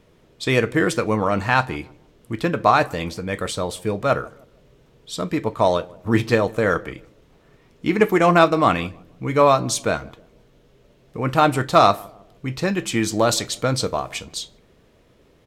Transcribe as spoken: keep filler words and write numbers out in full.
See, it appears that when we're unhappy, we tend to buy things that make ourselves feel better. Some people call it retail therapy. Even if we don't have the money, we go out and spend. But when times are tough, we tend to choose less expensive options.